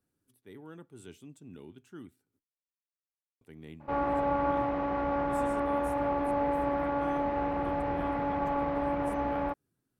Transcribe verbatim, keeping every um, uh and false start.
They were in a position to know the truth. Something they knew was underway. This is